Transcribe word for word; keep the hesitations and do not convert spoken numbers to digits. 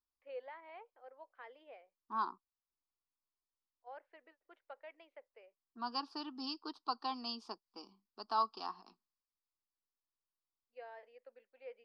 थैला है और वो खाली है, हाँ। और फिर भी कुछ पकड़ नहीं सकते। मगर फिर भी कुछ पकड़ नहीं सकते, बताओ क्या है। यार ये तो बिल्कुल ही अजीब